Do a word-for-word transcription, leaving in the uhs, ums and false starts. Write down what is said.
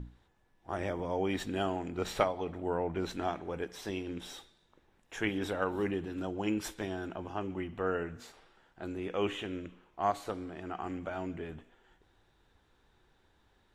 I have always known the solid world is not what it seems. Trees are rooted in the wingspan of hungry birds, and the ocean awesome and unbounded